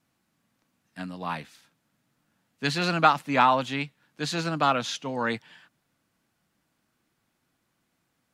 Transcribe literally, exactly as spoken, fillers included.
and the life. This isn't about theology. This isn't about a story.